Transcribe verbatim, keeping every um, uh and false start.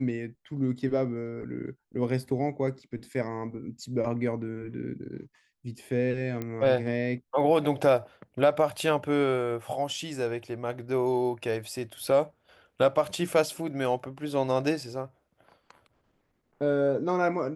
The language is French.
mais tout le kebab, euh, le, le restaurant, quoi, qui peut te faire un, b- petit burger de, de- de- vite fait, un, un Ouais. grec. En gros, donc tu as la partie un peu euh, franchise avec les McDo, K F C, tout ça. La partie fast-food, mais un peu plus en indé, c'est ça? Euh, non, là, moi,